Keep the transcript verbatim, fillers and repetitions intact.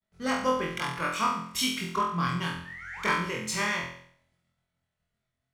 และก็เป็นการกระทำที่ผิดกฎหมายนั้นการเล่นแชร์